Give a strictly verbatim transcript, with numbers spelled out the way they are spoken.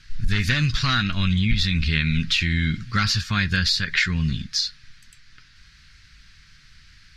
They then plan on using him to gratify their sexual needs.